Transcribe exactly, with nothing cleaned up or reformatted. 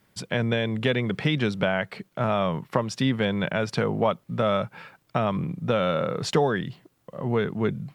and then getting the pages back uh, from Stephen as to what the um, the story would would